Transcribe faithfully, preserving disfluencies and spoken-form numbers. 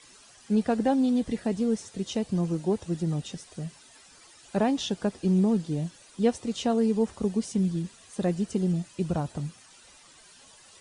Никогда мне не приходилось встречать Новый год в одиночестве. Раньше, как и многие, я встречала его в кругу семьи, с родителями и братом.